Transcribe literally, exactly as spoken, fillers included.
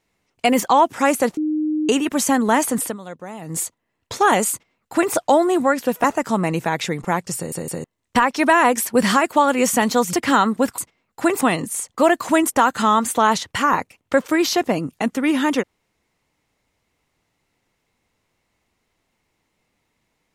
And is all priced at eighty percent less than similar brands. Plus, Quince only works with ethical manufacturing practices. Pack your bags with high-quality essentials to come with Quince. Go to quince.com slash pack for free shipping and three hundred